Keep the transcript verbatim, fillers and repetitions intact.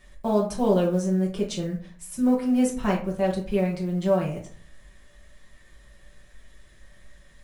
Old Toller was in the kitchen, smoking his pipe without appearing to enjoy it.